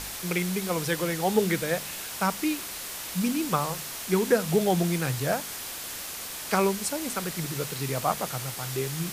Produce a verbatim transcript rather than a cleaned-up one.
merinding kalau misalnya gue lagi ngomong gitu ya. Tapi minimal ya udah gue ngomongin aja. Kalau misalnya sampai tiba-tiba terjadi apa-apa karena pandemi